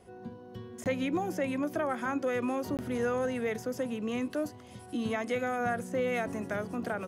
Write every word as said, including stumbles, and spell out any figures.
Seguimos, seguimos trabajando, hemos sufrido diversos seguimientos y han llegado a darse atentados contra nosotros.